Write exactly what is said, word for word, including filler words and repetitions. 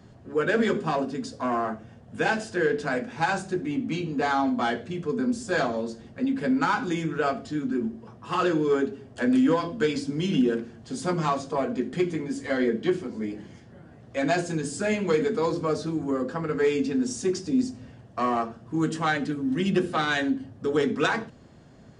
Whatever your politics are, that stereotype has to be beaten down by people themselves, and you cannot leave it up to the Hollywood and New York-based media to somehow start depicting this area differently. And that's in the same way that those of us who were coming of age in the sixties, uh, who were trying to redefine the way black